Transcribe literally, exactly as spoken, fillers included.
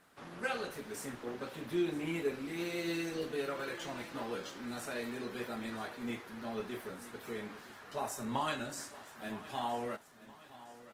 relatively simple, but you do need a little bit of electronic knowledge. And I say a little bit, I mean like you need to know the difference between plus and minus and power.